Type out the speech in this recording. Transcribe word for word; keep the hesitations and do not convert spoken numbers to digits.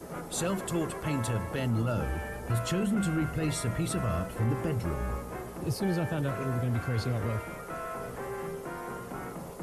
Self-taught painter Ben Lowe has chosen to replace a piece of art from the bedroom. As soon as I found out that we were going to be creating artwork,